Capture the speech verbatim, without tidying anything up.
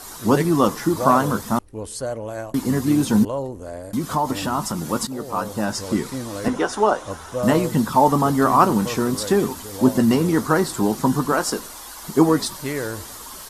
Whether you love true crime or comedy, we'll settle out interviews or below that, you call the shots on what's in your podcast queue. And guess what? Now you can call them on your auto insurance too, with the Name Your Price tool from Progressive. It works here.